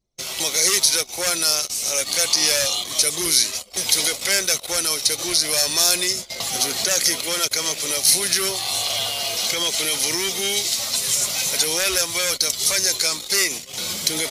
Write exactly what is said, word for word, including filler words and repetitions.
Mwaka hii tutakuwa na harakati ya uchaguzi. Tungependa kuwa na uchaguzi wa amani. Hatutaki kuona kama kuna fujo, kama kuna vurugu. Hata wale ambao watafanya kampeni tunge